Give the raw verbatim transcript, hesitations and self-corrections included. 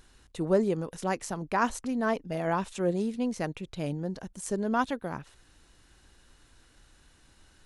To William, it was like some ghastly nightmare after an evening's entertainment at the cinematograph.